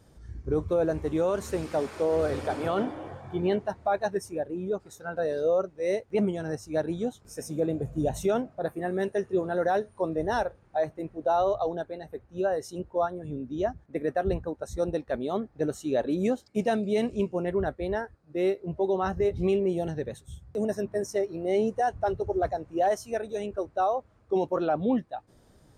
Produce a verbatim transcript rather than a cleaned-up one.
Producto del anterior se incautó el camión, quinientas pacas de cigarrillos, que son alrededor de diez millones de cigarrillos. Se siguió la investigación para finalmente el tribunal oral condenar a este imputado a una pena efectiva de cinco años y un día, decretar la incautación del camión, de los cigarrillos y también imponer una pena de un poco más de mil millones de pesos. Es una sentencia inédita tanto por la cantidad de cigarrillos incautados como por la multa.